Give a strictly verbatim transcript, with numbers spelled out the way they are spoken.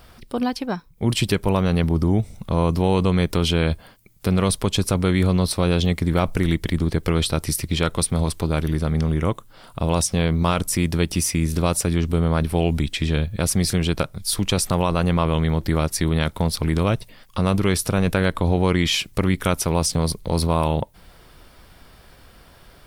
podľa teba? Určite podľa mňa nebudú. Dôvodom je to, že ten rozpočet sa bude vyhodnocovať až niekedy v apríli, prídu tie prvé štatistiky, že ako sme hospodárili za minulý rok. A vlastne v marci dvetisícdvadsať už budeme mať voľby, čiže ja si myslím, že tá súčasná vláda nemá veľmi motiváciu nejak konsolidovať. A na druhej strane, tak ako hovoríš, prvýkrát sa vlastne ozval